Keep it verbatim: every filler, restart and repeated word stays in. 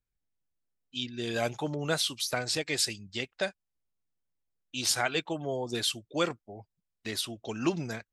y le dan como una sustancia que se inyecta y sale como de su cuerpo, de su columna,